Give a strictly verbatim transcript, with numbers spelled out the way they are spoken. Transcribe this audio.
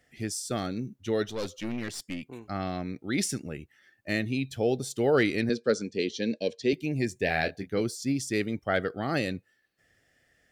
his son, George Luz Junior, speak um, recently. And he told a story in his presentation of taking his dad to go see Saving Private Ryan.